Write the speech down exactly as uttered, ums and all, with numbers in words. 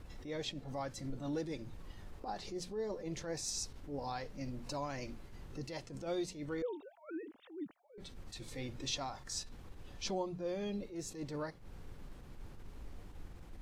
The ocean provides him with a living, but his real interests lie in dying, the death of those he re- to feed the sharks. Sean Byrne is the direct